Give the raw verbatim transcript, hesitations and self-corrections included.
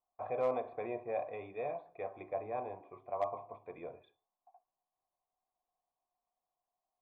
trajeron experiencia e ideas que aplicarían en sus trabajos posteriores.